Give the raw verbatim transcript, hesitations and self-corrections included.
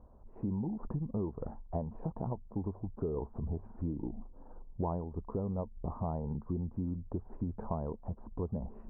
She moved him over and shut out the little girl from his view, while the grown-up behind renewed the futile explanation.